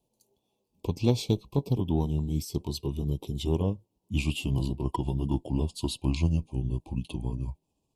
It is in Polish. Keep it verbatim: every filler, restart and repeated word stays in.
"Podlasiak potarł dłonią miejsce pozbawione kędziora i rzucił na zabrakowanego kulawca spojrzenie pełne politowania."